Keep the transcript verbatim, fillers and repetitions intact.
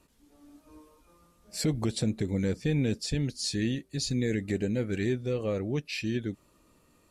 Tuget n tegnatin d timetti i sen-iregglen abrid ɣer wučči deg uxxam.